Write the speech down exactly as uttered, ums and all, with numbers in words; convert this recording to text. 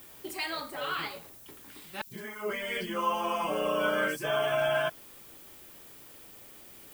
Ten will die. Do it yours.